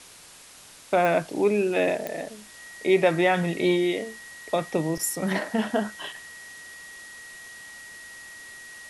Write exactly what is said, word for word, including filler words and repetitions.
فتقول آه، ايه ده بيعمل ايه، تقعد تبص.